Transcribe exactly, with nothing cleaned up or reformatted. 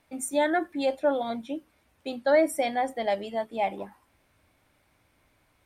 Tiziano Pietro Longhi pintó escenas de la vida diaria.